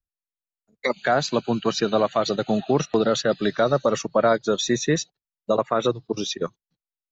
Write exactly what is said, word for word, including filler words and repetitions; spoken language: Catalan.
En cap cas la puntuació de la fase de concurs podrà ser aplicada per a superar exercicis de la fase d'oposició.